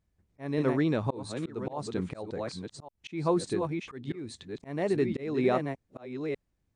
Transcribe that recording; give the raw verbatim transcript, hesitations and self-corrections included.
and an arena host for the Boston Celtics. She hosted, produced, and edited daily